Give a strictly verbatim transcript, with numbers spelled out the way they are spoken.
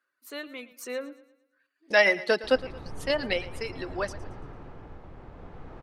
Utile, mais utile. Ben, tout, tout est utile, mais tu sais, où est-ce